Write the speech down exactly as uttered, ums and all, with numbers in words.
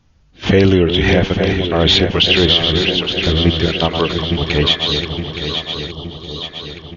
Failure to have an R C frustration can lead to a number of complications.